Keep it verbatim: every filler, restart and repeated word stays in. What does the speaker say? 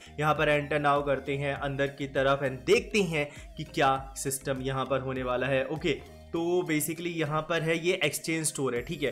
यहाँ पर enter now करते हैं अंदर की तरफ एंड देखते हैं कि क्या सिस्टम यहाँ पर होने वाला है। ओके, तो बेसिकली यहाँ पर है ये एक्सचेंज स्टोर है, ठीक है।